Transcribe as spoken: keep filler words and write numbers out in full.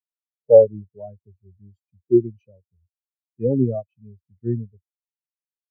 quality of life is reduced to food and shelter. The only option is to dream of the